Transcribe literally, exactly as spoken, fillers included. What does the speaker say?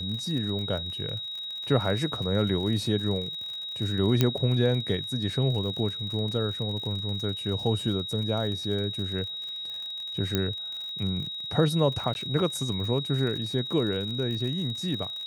痕迹这种感觉，就是还是可能要留一些这种，就是留一些空间给自己生活的过程中，在这生活的过程中再去后续的增加一些，就是就是嗯 personal touch 这个词怎么说，就是一些个人的一些印记吧，